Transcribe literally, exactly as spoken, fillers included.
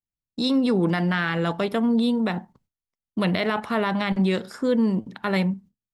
ยิ่งอยู่นานๆเราก็ต้องยิ่งแบบเหมือนได้รับพลังงานเยอะขึ้นอะไร